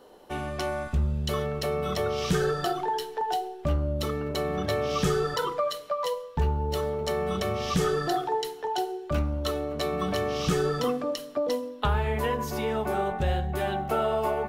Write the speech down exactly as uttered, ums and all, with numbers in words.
Iron and steel will bend and bow,